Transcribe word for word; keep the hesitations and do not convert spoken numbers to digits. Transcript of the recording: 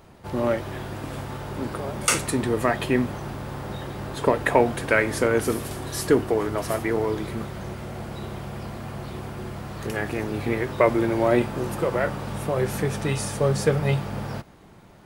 Right, we've got it just into a vacuum. It's quite cold today, so there's a, it's still boiling off out the oil. You can, you know, again, you can hear it bubbling away. We've got about five fifty, five seventy.